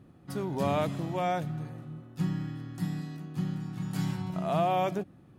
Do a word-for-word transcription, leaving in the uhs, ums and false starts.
to walk away. All the